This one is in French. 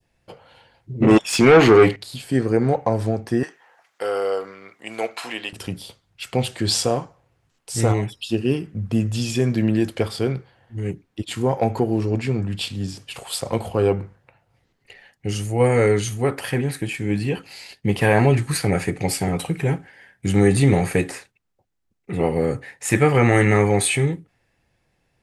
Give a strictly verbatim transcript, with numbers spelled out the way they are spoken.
Mais sinon, j'aurais kiffé vraiment inventer euh, une ampoule électrique. Je pense que ça, ça a Mhm. inspiré des dizaines de milliers de personnes. Oui. Et tu vois, encore aujourd'hui, on l'utilise. Je trouve ça incroyable. Je vois, euh, je vois très bien ce que tu veux dire, mais carrément, du coup, ça m'a fait penser à un truc là. Je me dis, mais en fait, genre, euh, c'est pas vraiment une invention,